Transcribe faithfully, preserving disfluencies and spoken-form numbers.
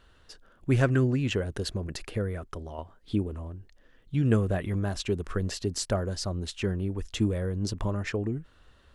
We have no leisure at this moment to carry out the law, he went on. You know that your master the prince did start us on this journey with two errands upon our shoulders.